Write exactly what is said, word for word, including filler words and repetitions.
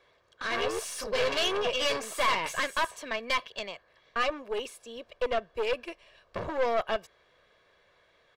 I'm, I'm swimming in sex. I'm up to my neck in it. I'm waist deep in a big pool of